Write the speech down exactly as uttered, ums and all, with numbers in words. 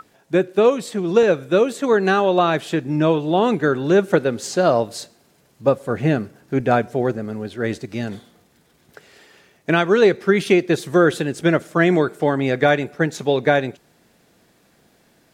that those who live, those who are now alive, should no longer live for themselves, but for Him who died for them and was raised again. And I really appreciate this verse, and it's been a framework for me, a guiding principle, a guiding